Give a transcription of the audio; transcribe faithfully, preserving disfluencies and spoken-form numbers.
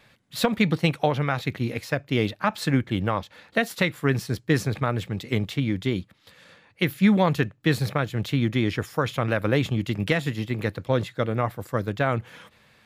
Some people think automatically accept the eight. Absolutely not. Let's take, for instance, business management in T U D. If you wanted business management T U D as your first on level eight and you didn't get it, you didn't get the points, you got an offer further down,